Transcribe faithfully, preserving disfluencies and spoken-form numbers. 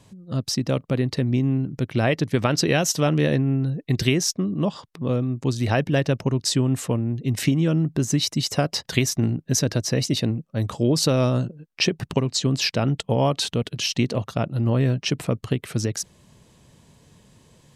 habe sie dort bei den Terminen begleitet. Wir waren zuerst, waren wir in, in Dresden noch, ähm, wo sie die Halbleiterproduktion von Infineon besichtigt hat. Dresden ist ja tatsächlich ein, ein großer Chip-Produktionsstandort. Dort entsteht auch gerade eine neue Chipfabrik für sechs